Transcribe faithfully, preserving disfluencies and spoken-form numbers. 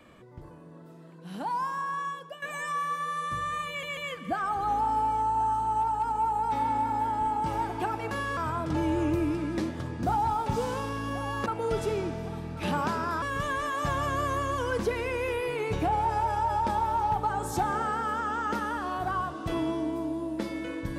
How great thou art, kami memuji, puji kebesaran-Mu.